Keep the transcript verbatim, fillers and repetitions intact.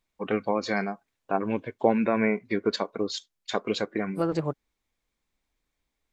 Hotel পাওয়া যায় না, তার মধ্যে কম দামে যেহেতু ছাত্র ছাত্রছাত্রী আমরা। বলে যে